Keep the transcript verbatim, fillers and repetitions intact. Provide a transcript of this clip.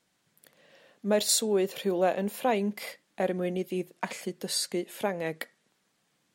Mae'r swydd rhywle yn Ffrainc er mwyn iddi allu dysgu Ffrangeg.